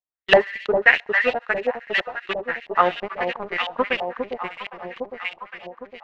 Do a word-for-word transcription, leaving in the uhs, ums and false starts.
La dificultad